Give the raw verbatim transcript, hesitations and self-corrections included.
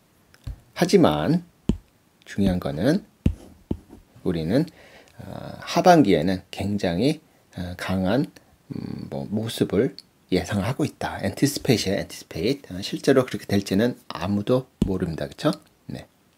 하지만 중요한 거는 우리는 하반기에는 굉장히 강한 뭐 모습을 예상하고 있다. anticipation, anticipate. 실제로 그렇게 될지는 아무도 모릅니다. 그쵸? 네.